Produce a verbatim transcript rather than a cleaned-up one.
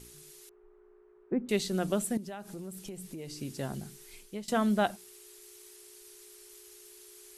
Üç yaşına basınca aklımız kesti yaşayacağına. Yaşamda